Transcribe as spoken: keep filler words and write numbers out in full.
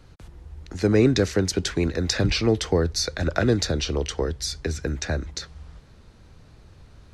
The main difference between intentional torts and unintentional torts is intent.